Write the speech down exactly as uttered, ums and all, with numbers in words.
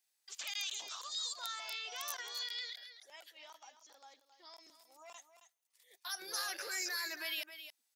Just kidding! Oh my god! Exactly, I'm about to like come right. I'm not recording on the video.